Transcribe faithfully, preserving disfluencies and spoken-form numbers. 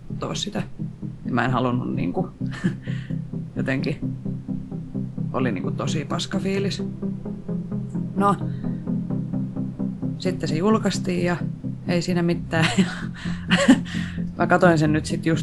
sitä. Mä en halunnut niinku jotenkin, oli niinku tosi paska fiilis. No, sitten se julkaistiin ja ei siinä mitään. Mä katsoin sen nyt sit just